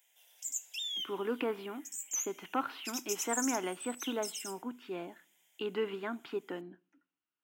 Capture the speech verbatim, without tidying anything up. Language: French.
Pour l'occasion, cette portion est fermée à la circulation routière et devient piétonne.